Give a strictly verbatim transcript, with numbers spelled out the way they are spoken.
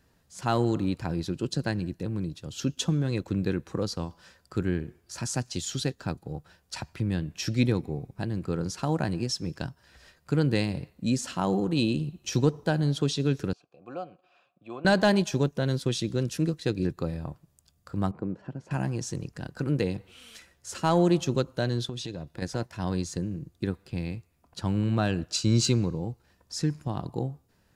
사울이 다윗을 쫓아다니기 때문이죠. 수천 명의 군대를 풀어서 그를 샅샅이 수색하고 잡히면 죽이려고 하는 그런 사울 아니겠습니까? 그런데 이 사울이 죽었다는 소식을 들었을 때, 물론 요나단이 죽었다는 소식은 충격적일 거예요. 그만큼 사랑했으니까. 그런데 사울이 죽었다는 소식 앞에서 다윗은 이렇게 정말 진심으로 슬퍼하고